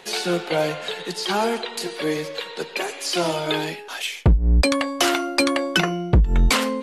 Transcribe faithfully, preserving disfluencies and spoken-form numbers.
So bright, it's hard to breathe, but that's alright. Hush.